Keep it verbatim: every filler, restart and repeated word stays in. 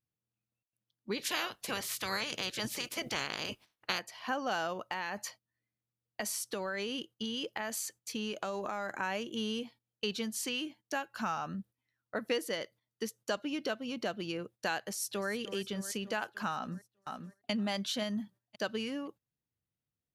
Reach out to Astory Agency today at hello at Astory, E S T O R I E, agency dot com or visit this w w w dot astory agency dot com and mention W